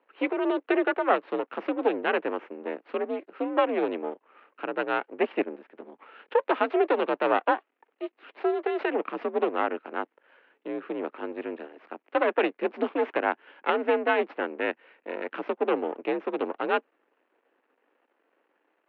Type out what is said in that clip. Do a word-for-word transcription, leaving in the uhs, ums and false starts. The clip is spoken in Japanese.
日頃乗ってる方はその加速度に慣れてますんで、それに踏ん張るようにも体ができてるんですけども、ちょっと初めての方は、あ、普通の電車よりも加速度があるかなというふうには感じるんじゃないですか。ただやっぱり鉄道ですから安全第一なんで、えー、加速度も減速度も上がって